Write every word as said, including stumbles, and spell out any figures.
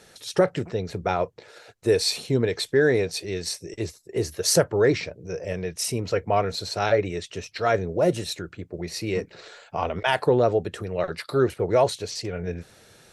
destructive things about this human experience is is is the separation, and it seems like modern society is just driving wedges through people. We see it on a macro level between large groups, but we also just see it on an